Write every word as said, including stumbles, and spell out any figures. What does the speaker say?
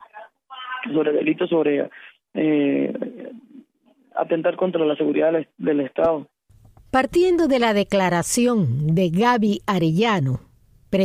sobre delitos sobre eh, atentar contra la seguridad del, del Estado. Partiendo de la declaración de Gaby Arellano,